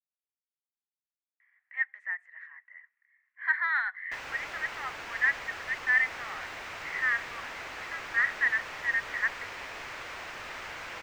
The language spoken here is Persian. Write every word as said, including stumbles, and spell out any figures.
پق زد زیر خنده. هاها پلیس رو مثل آب خوردن میده خودش سر کار. هر واقعی گفتم محض تلافی کردم که حق بگیری.